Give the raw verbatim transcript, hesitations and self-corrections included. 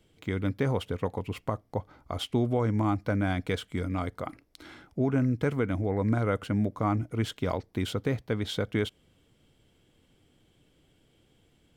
Työntekijöiden tehosterokotuspakko astuu voimaan tänään keskiyön aikaan. Uuden terveydenhuollon määräyksen mukaan riskialttiissa tehtävissä työssä